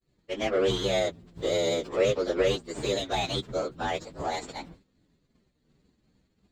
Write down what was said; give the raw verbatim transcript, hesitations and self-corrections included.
Remember, we uh, uh, were able to raise the ceiling by an eighth vote margin the last time.